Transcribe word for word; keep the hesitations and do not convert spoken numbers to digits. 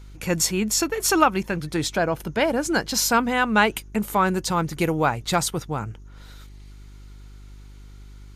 kids' heads. So that's a lovely thing to do straight off the bat, isn't it? Just somehow make and find the time to get away, just with one.